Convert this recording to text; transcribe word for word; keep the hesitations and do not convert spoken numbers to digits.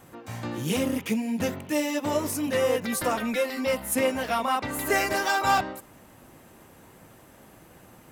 Erkindikte bolsun dedim, ustagım kelmet seni kamap, seni kamap.